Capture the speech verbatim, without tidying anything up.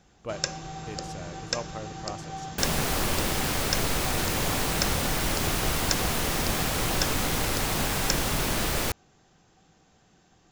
but it's, uh, it's all part of the process.